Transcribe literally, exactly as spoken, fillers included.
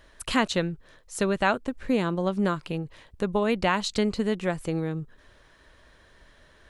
Catch him. So without the preamble of knocking, the boy dashed into the dressing room.